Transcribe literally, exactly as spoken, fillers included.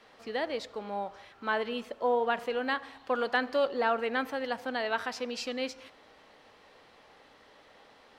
ciudades como Madrid o Barcelona. Por lo tanto, la ordenanza de la zona de bajas emisiones